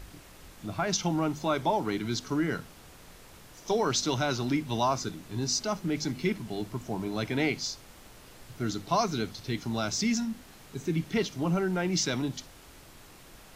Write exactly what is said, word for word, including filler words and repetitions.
and the highest home run fly ball rate of his career. Thor still has elite velocity, and his stuff makes him capable of performing like an ace. If there's a positive to take from last season, it's that he pitched one hundred ninety-seven and